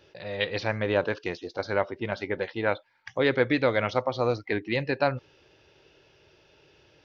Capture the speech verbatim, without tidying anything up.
eh, esa inmediatez que si estás en la oficina sí que te giras, oye Pepito, que nos ha pasado es que el cliente tal